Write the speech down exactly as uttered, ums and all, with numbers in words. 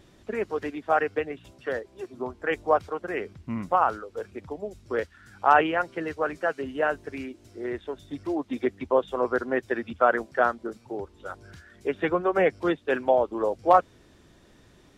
tre potevi fare bene, cioè io dico un tre quattro tre, mm. fallo, perché comunque hai anche le qualità degli altri eh, sostituti che ti possono permettere di fare un cambio in corsa, e secondo me questo è il modulo. quattro